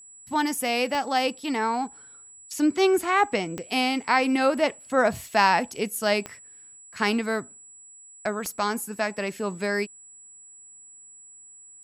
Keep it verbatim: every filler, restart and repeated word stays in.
want to say that, like, you know, some things happened. And I know that for a fact, it's like kind of a, a response to the fact that I feel very